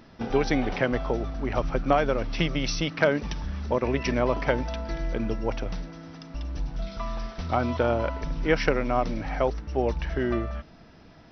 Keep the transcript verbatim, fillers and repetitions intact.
Dosing the chemical, we have had neither a T V C count or a Legionella count in the water. And uh, Ayrshire and Arran Health Board, who